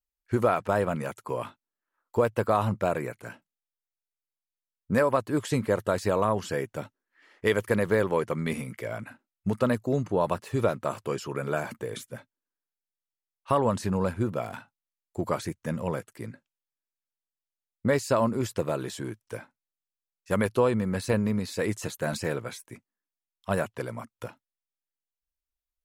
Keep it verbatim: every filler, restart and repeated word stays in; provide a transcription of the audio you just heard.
Hyvää päivänjatkoa. Koettakaahan pärjätä. Ne ovat yksinkertaisia lauseita, eivätkä ne velvoita mihinkään, mutta ne kumpuavat hyvän tahtoisuuden lähteestä. Haluan sinulle hyvää, kuka sitten oletkin. Meissä on ystävällisyyttä, ja me toimimme sen nimissä itsestään selvästi, ajattelematta.